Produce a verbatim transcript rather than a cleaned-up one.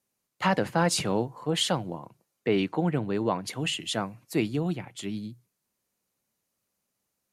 他的发球和上网被公认为网球史上最优雅之一。